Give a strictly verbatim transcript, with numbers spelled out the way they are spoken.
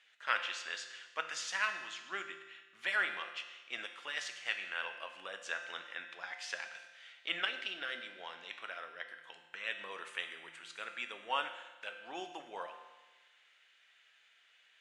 consciousness, but the sound was rooted very much in the classic heavy metal of Led Zeppelin and Black Sabbath. In nineteen ninety-one, they put out a record called Bad Motorfinger, which was going to be the one that ruled the world.